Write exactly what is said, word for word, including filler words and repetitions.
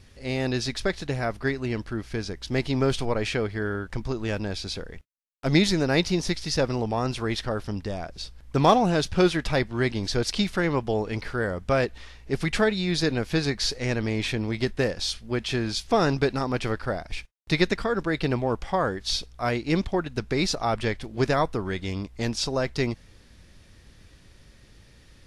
and is expected to have greatly improved physics, making most of what I show here completely unnecessary. I'm using the nineteen sixty-seven Le Mans race car from D A Z. The model has poser-type rigging, so it's keyframeable in Carrera, but if we try to use it in a physics animation, we get this, which is fun, but not much of a crash. To get the car to break into more parts, I imported the base object without the rigging and selecting